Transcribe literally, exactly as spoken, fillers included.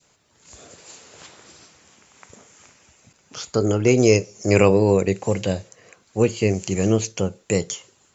установление мирового рекорда восемь девяносто пять